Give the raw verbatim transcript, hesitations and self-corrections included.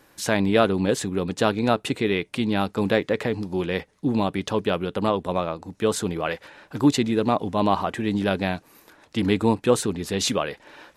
ဆိုင်နေရတော့မဲဆိုပြီးတော့မကြခင်ကဖြစ်ခဲ့တဲ့ကင်ညာကုန်တိုက်တိုက်ခိုက်မှုကိုလည်းဥပမာပြီးထောက်ပြပြီးတော့သမ္မတအိုဘားမားကအခုပြောဆိုနေပါတယ်အခုချိန်ဒီသမ္မတအိုဘားမားဟာထူးထူးညီလာခံဒီမိကွန်းပြောဆိုနေဆဲရှိပါတယ်